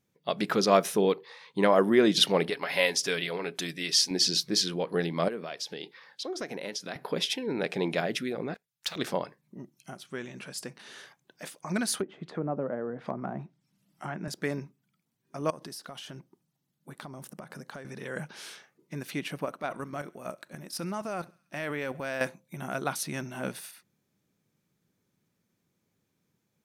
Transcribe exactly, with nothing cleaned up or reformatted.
uh, because I've thought, you know, I really just want to get my hands dirty. I want to do this, and this is this is what really motivates me. As long as they can answer that question and they can engage with on that, totally fine. That's really interesting. If I'm going to switch you to another area, if I may. All right, and there's been a lot of discussion. We come off the back of the COVID era in the future of work about remote work, and it's another area where, you know, Atlassian have